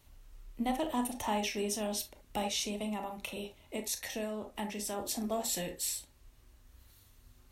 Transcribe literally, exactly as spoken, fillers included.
Never advertise razors by shaving a monkey. It's cruel and results in lawsuits.